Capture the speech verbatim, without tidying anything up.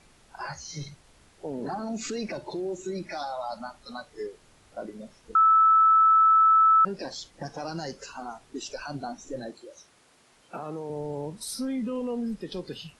足、うん、軟水か硬水かはなんとなくありますけど、なんか引っかからないかなってしか判断してない気がする。あのー、水道の水ってちょっと引っ